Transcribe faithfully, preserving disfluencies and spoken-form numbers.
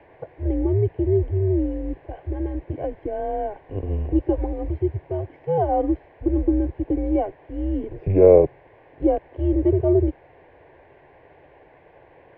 Neng memikirnya gini, karena nanti aja hmm. jika menghabis dipaksa harus benar-benar kita yakin. Siap. Yakin dan kalau